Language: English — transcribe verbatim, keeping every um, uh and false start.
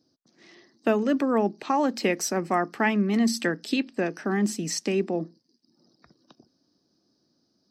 The liberal politics of our Prime Minister keep the currency stable.